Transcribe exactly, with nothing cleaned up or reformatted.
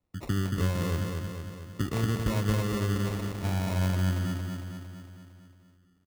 Because uh, the other brother